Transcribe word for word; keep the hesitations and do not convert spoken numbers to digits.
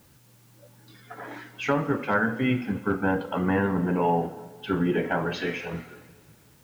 Strong cryptography can prevent a man-in-the-middle to read a conversation.